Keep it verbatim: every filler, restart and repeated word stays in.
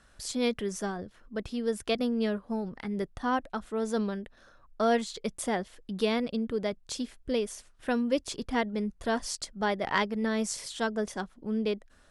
obstinate resolve, but he was getting near home, and the thought of Rosamond urged itself again into that chief place from which it had been thrust by the agonized struggles of wounded